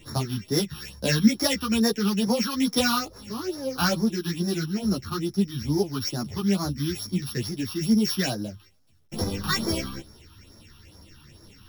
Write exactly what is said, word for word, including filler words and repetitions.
invité. Euh, Mika est aux manettes aujourd'hui. Bonjour Mika. Bonjour. À vous de deviner le nom de notre invité du jour. Voici un premier indice. Il s'agit de ses initiales.